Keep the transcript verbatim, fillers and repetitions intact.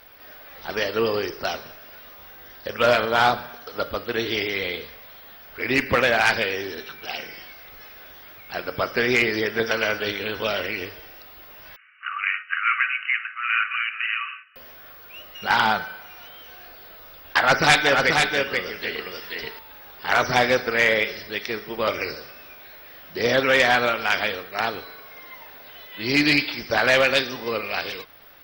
அதை அனுபவித்தான் என்பதெல்லாம் அந்த பத்திரிகையை வெளிப்படையாக எழுதியிருக்கிறார்கள். அந்த பத்திரிகை என்ன எழுதுவார்கள், நான் அரசாங்க அரசாங்கத்தை அரசாங்கத்திலே இன்றைக்கு இருப்பவர்கள் நேர்மையானவர்களாக இருந்தால் நீதிக்கு தலைவணங்குபவர்களாக